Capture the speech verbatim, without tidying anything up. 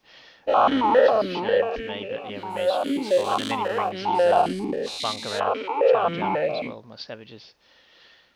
Um, it's a shame for me, but yeah, we managed to score. And then he brings his um, bunker out, charge up as well, my Savages.